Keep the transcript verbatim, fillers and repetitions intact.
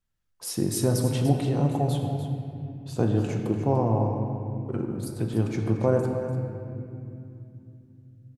C'est, c'est un sentiment qui est inconscient. C'est-à-dire, tu peux pas, euh, c'est-à-dire, tu peux pas l'être.